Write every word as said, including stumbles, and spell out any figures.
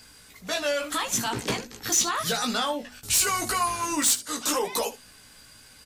Ben er. Hi schat, en? Geslaagd? Ja nou, choco's! Kroko.